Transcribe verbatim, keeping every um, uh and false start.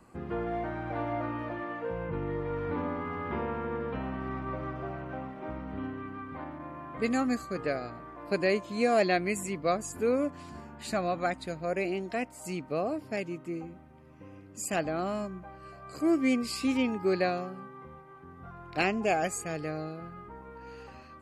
به نام خدا، خدایی که یه عالمه زیباست و شما بچه ها رو اینقدر زیبا فریده. سلام، خوبین شیرین گلا، قند عسلا،